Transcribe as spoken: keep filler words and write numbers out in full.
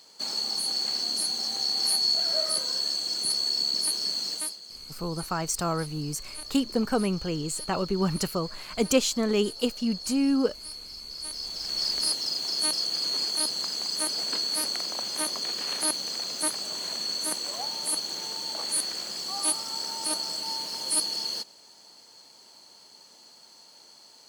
For all the five-star reviews. Keep them coming, please. That would be wonderful. Additionally, if you do...